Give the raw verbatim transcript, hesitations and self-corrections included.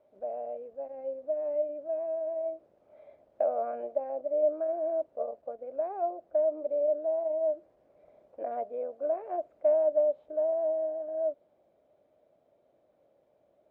Vai, vai, vai, vai. Sonda drema poco de lau cambrela. Nadie glas kada šla.